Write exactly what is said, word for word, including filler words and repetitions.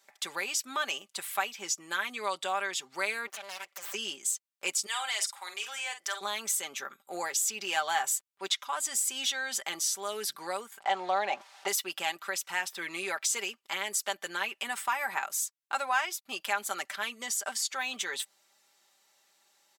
to raise money to fight his nine-year-old daughter's rare genetic disease. It's known as Cornelia de Lange syndrome, or C D L S, which causes seizures and slows growth and learning. This weekend, Chris passed through New York City and spent the night in a firehouse. Otherwise, he counts on the kindness of strangers.